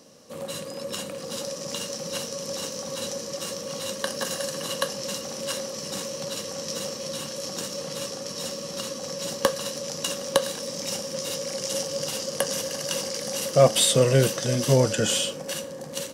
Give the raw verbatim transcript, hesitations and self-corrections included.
Absolutely gorgeous.